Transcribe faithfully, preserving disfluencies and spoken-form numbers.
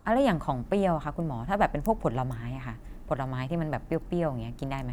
อะไรอย่างของเปรี้ยวค่ะคุณหมอถ้าแบบเป็นพวกผลไม้อะค่ะผลไม้ที่มันแบบเปรี้ยวๆอย่างเงี้ยกินได้ไหม